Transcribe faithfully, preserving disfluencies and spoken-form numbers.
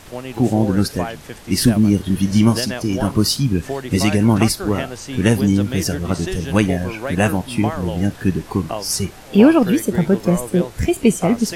courant de nostalgie, les souvenirs d'une vie d'immensité et d'impossible, mais également l'espoir que l'avenir réservera de tels voyages, que l'aventure ne vient que de commencer. Et aujourd'hui, c'est un podcast très spécial puisque